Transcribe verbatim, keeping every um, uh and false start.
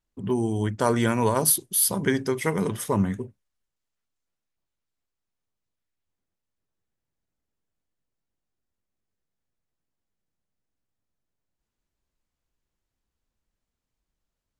do italiano lá, saber de todo jogador do Flamengo.